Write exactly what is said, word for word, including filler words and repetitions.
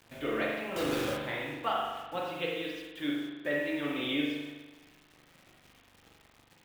directing a little bit of pain, but once you get used to bending your knees,